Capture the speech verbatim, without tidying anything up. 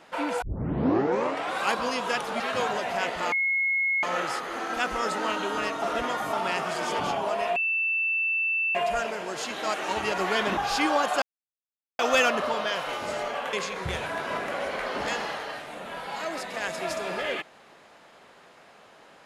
I believe that to be good over Cat Powers. Cat Powers wanted to win it. Minimal Flow Matthews said she won it in a tournament where she thought all the other women. She wants to win on Nicole Matthews. Maybe she can get it. And how is Cassidy still here?